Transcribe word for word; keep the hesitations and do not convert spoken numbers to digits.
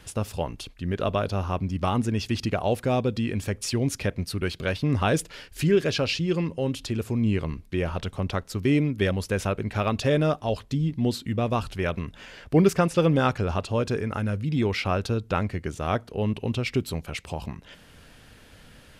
Front. Die Mitarbeiter haben die wahnsinnig wichtige Aufgabe, die Infektionsketten zu durchbrechen. Heißt, viel recherchieren und telefonieren. Wer hatte Kontakt zu wem? Wer muss deshalb in Quarantäne? Auch die muss überwacht werden. Bundeskanzlerin Merkel hat heute in einer Videoschalte Danke gesagt und Unterstützung versprochen.